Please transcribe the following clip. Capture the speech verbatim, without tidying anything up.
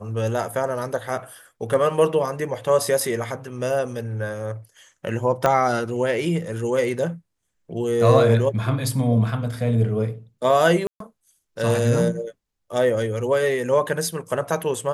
ب- لا فعلا عندك حق. وكمان برضو عندي محتوى سياسي إلى حد ما من آه، اللي هو بتاع الروائي الروائي ده اه، والوقت. محمد اسمه محمد خالد الروائي. آه ايوه. صح آه كده؟ ايوه ايوه رواية اللي هو كان اسم القناة بتاعته اسمها